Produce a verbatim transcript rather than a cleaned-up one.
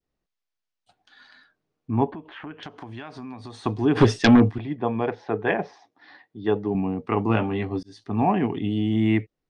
Ну, тут швидше пов'язано з особливостями боліда "Мерседес", я думаю, проблеми його зі спиною. І